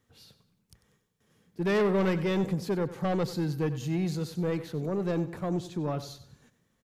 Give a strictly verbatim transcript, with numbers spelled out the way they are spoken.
Today we're going to again consider promises that Jesus makes, and one of them comes to us